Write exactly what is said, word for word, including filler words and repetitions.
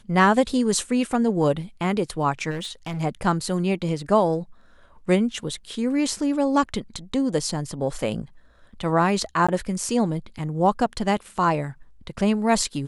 Now that he was free from the wood and its watchers, and had come so near to his goal, Wrench was curiously reluctant to do the sensible thing, to rise out of concealment and walk up to that fire, to claim rescue